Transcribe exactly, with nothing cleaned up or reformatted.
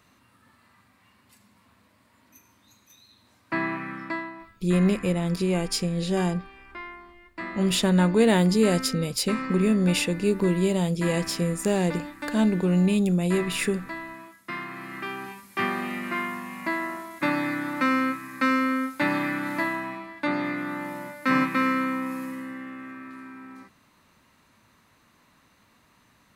byine erangi ya kinjari. Omushana gw'erangi ya kinekye guri omu maisho g'iguru ry'erangi ya kinzaari kandi guri n'enyuma y'ebicu.